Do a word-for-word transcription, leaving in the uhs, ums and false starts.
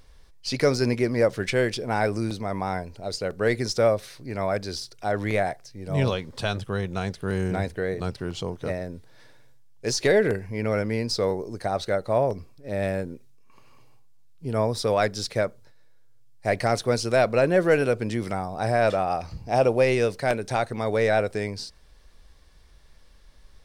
she comes in to get me up for church, and I lose my mind. I start breaking stuff. You know, I just, I react, you know. You're like tenth grade, ninth grade. ninth grade. ninth grade, so okay. And it scared her, you know what I mean? So the cops got called. And, you know, so I just kept, had consequences of that. But I never ended up in juvenile. I had, uh, I had a way of kind of talking my way out of things.